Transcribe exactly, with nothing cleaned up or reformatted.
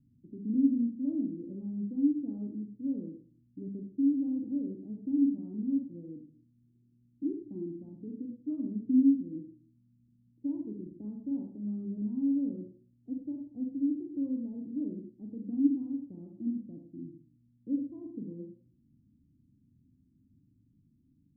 It was moving slowly along Zhongshao East Road with a two-right way at Zhanhua North Road. Eastbound traffic is flowing smoothly. Traffic is backed up along Renai Road except a three to four light wait at the Dunhua South intersection. If possible,